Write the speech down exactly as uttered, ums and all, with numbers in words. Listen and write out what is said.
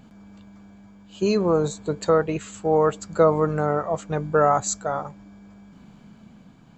He was the thirty-fourth Governor of Nebraska.